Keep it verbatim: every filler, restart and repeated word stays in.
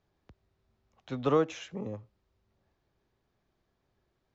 ты дрочишь меня